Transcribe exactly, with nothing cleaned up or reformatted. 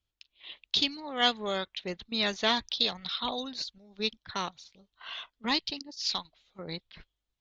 Kimura worked with Miyazaki on Howl's moving castle, writing a song for it.